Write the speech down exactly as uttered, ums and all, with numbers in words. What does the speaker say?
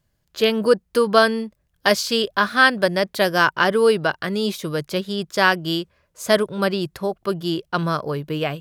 ꯆꯦꯡꯒꯨꯠꯇꯨꯚꯟ ꯑꯁꯤ ꯑꯍꯥꯟꯕ ꯅꯠꯇ꯭ꯔꯒ ꯑꯔꯣꯏꯕ ꯑꯅꯤꯁꯨꯕ ꯆꯍꯤꯆꯥꯒꯤ ꯁꯔꯨꯛ ꯃꯔꯤ ꯊꯣꯛꯄꯒꯤ ꯑꯃ ꯑꯣꯏꯕ ꯌꯥꯏ꯫